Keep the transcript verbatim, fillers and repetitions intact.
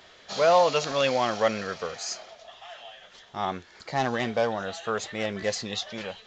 Well, it doesn't really want to run in reverse. Um, kind of ran better when it was first made. I'm guessing it's due to